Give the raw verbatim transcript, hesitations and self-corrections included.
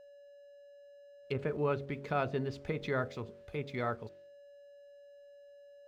if it was because in this patriarchal patriarchal